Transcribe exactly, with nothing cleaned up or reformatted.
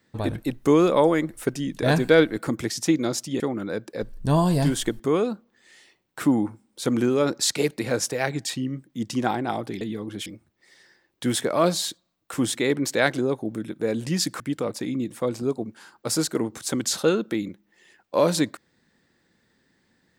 Et, et både og, ikke? Fordi ja. det er der kompleksiteten også stiger, at, at Nå, ja. du skal både kunne som leder skabe det her stærke team i dine egne afdelinger i organisationen. Du skal også kunne skabe en stærk ledergruppe, være lige så kunne bidrage til en i forhold til ledergruppen, og så skal du som et tredje ben også